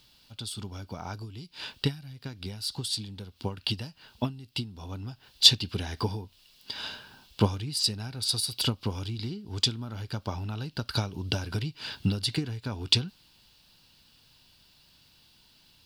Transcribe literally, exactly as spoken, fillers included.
सुरु भएको आगोले त्यहाँ रहेका ग्यासको सिलिन्डर पड्किँदा अन्य तीन भवनमा क्षति पुर्याएको हो। प्रहरी, सेना र सशस्त्र प्रहरीले होटलमा रहेका पाहुनालाई तत्काल उद्धार गरी नजिकै रहेका होटल